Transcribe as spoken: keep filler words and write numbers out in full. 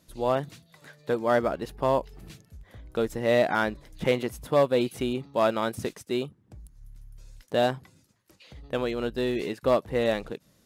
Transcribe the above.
why. Don't worry about this part. Go to here and change it to twelve eighty by nine sixty. There. Then what you want to do is go up here and click